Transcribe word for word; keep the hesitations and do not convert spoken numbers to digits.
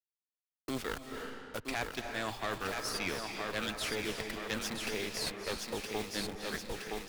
Hoover, a captive male harbor of seal, demonstrated a convincing case of local mimicry.